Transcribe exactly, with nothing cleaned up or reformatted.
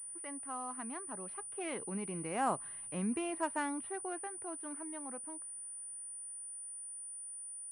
센터 하면 바로 샤킬 오닐인데요. 엔비에이 사상 최고의 센터 중 한 명으로 평가